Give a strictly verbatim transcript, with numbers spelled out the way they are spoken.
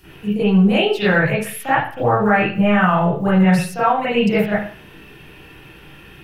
anything major, except for right now when there's so many different